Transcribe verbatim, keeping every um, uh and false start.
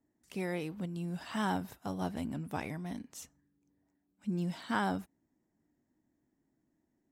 Gary, when you have a loving environment, when you have